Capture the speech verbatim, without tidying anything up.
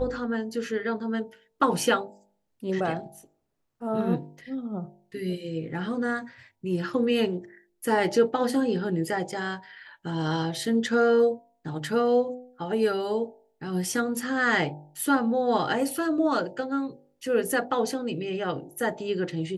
他们就是让他们报销，明白？是这样子。嗯，嗯，对。然后呢，你后面在这包厢以后，你再加呃生抽、老抽、蚝油，然后香菜、蒜末。哎，蒜末刚刚就是在爆香里面要在第一个程序。